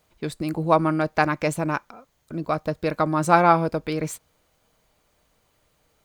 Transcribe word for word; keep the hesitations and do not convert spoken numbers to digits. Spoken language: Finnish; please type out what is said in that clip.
just niin kuin huomannut, että tänä kesänä niin kuin ajattelin, että Pirkanmaan sairaanhoitopiirissä